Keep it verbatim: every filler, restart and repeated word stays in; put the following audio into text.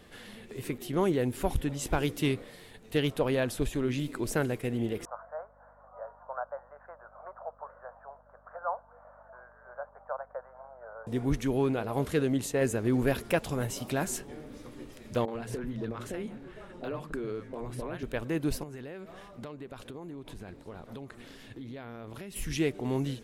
Effectivement, il y a une forte disparité territoriale, sociologique au sein de l'Académie d'Aix-Marseille. Il y a ce qu'on appelle l'effet de métropolisation qui est présent. L'inspecteur d'académie des Bouches-du-Rhône, à la rentrée deux mille seize, avait ouvert quatre-vingt-six classes dans la seule ville de Marseille, alors que pendant ce temps-là, je perdais deux cents élèves dans le département des Hautes-Alpes. Voilà. Donc, il y a un vrai sujet, comme on dit,